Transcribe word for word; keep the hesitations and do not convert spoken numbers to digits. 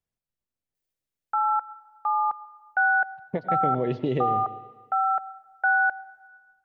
Muy bien.